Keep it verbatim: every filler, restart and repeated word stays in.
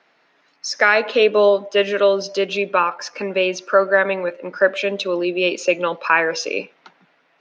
Sky Cable Digital's Digibox conveys programming with encryption to alleviate signal piracy.